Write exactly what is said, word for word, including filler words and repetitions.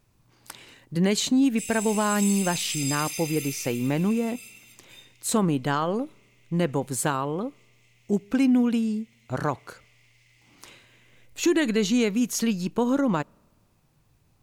Dnešní vypravování vaší nápovědy se jmenuje Co mi dal nebo vzal uplynulý rok. Všude, kde žije víc lidí pohromadě,